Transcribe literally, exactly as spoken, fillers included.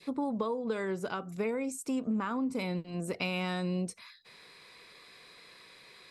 multiple boulders up very steep mountains, and